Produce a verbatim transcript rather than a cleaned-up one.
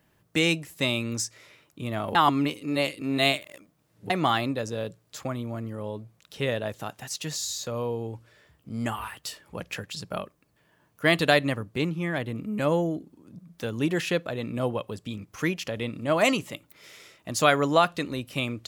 big things, you know. Um, n- n- n- my mind as a twenty-one-year-old kid, I thought that's just so not what church is about. Granted, I'd never been here. I didn't know the leadership. I didn't know what was being preached. I didn't know anything. And so I reluctantly came